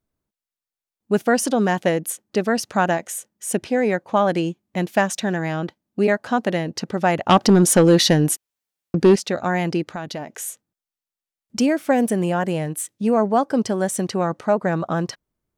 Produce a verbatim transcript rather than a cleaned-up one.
With versatile methods, diverse products, superior quality, and fast turnaround, we are confident to provide optimum solutions to boost your R and D projects. Dear friends in the audience, you are welcome to listen to our program on